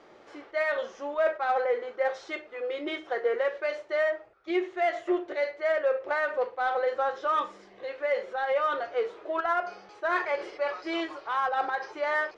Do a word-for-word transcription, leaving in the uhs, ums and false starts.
Joué par le leadership du ministre de l'E P S T qui fait sous-traiter le preuve par les agences privées Zion et Schoolab sans expertise en la matière